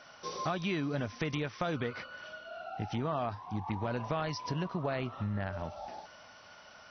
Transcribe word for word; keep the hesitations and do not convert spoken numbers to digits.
Are you an ophidiophobic? If you are, you'd be well advised to look away now.